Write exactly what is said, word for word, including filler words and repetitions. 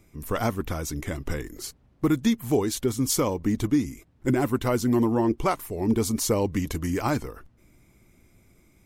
for advertising campaigns. But a deep voice doesn't sell B two B, and advertising on the wrong platform doesn't sell B two B either.